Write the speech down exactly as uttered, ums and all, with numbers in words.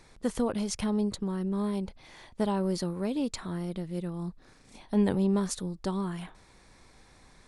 The thought has come into my mind that I was already tired of it all, and that we must all die.